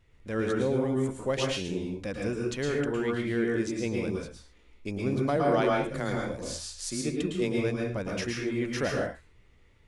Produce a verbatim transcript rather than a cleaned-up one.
There is no room for questioning that the territory here is England. England's by right of conquest, ceded to England by the Treaty of Utrecht.